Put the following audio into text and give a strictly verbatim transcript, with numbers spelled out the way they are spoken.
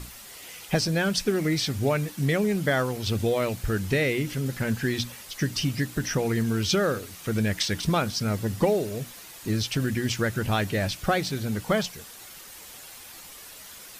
has announced the release of one million barrels of oil per day from the country's Strategic Petroleum Reserve for the next six months. Now, the goal is to reduce record-high gas prices into question.